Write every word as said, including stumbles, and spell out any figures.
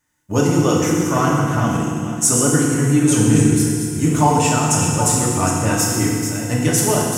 Whether you love true crime or comedy, celebrity interviews or news, you call the shots on What's in Your Podcast here. And guess what?